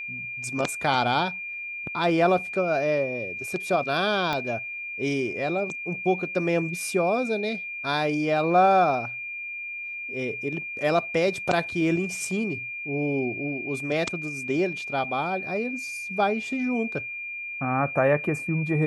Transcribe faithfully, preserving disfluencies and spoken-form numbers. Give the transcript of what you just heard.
desmascarar. Aí ela fica é, decepcionada e ela um pouco também ambiciosa, né? Aí ela é, ele, ela pede para que ele ensine o, o- os métodos dele de trabalho. Aí eles vai e se junta. Ah, tá. É aquele filme de